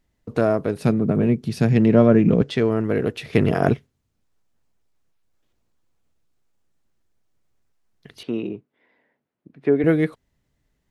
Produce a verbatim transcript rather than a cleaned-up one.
Estaba pensando también en quizás en ir a Bariloche, weón, Bariloche es genial. Sí, yo creo que